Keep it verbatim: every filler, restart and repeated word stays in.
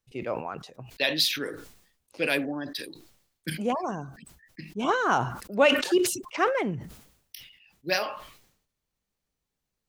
if you don't want to. That is true, but I want to. Yeah. Yeah. What keeps it coming? Well,